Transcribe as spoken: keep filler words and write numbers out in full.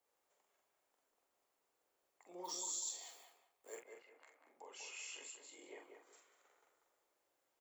уз больше шести